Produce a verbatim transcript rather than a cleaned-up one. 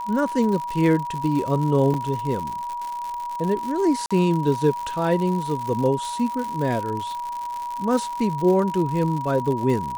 Nothing appeared to be unknown to him, and it really seemed as if tidings of the most secret matters must be borne to him by the winds.